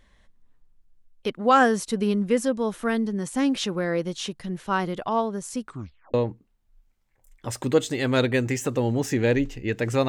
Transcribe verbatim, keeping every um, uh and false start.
It was to the invisible friend in the sanctuary that she confided all the secrets. A skutočný emergentista tomu musí veriť, je tzv.